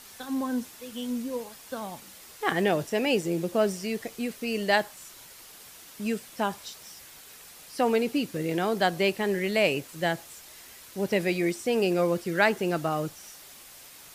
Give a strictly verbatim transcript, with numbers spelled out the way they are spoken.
someone singing your song. Yeah, no, it's amazing because you c- you feel that you've touched so many people, you know, that they can relate, that whatever you're singing or what you're writing about